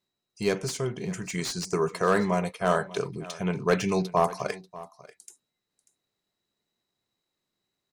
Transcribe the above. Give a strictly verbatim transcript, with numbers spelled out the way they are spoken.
The episode introduces the recurring minor character Lieutenant Reginald Barclay.